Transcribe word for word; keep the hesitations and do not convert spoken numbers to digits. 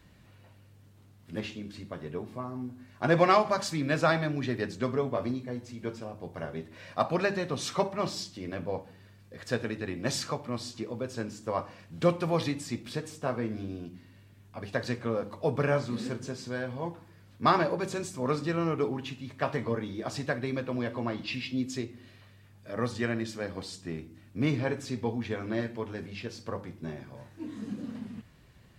V dnešním případě doufám, anebo naopak svým nezájmem může věc dobrou a vynikající docela popravit. A podle této schopnosti, nebo chcete-li tedy neschopnosti obecenstva, dotvořit si představení, abych tak řekl, k obrazu srdce svého, máme obecenstvo rozděleno do určitých kategorií. Asi tak dejme tomu, jako mají číšníci rozděleny své hosty. My, herci, bohužel ne podle výše spropitného.